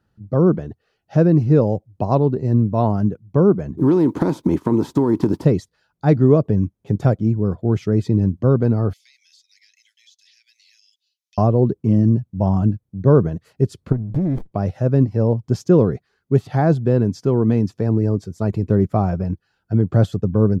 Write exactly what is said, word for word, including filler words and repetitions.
bourbon, Heaven Hill bottled in bond bourbon. It really impressed me from the story to the taste. I grew up in Kentucky where horse racing and bourbon are famous. And I got introduced to Heaven Hill bottled in bond bourbon. It's produced by Heaven Hill Distillery, which has been and still remains family owned since nineteen thirty-five. And I'm impressed with the bourbon